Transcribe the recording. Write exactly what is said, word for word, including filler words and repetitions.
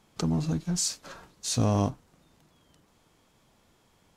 the most, I guess. So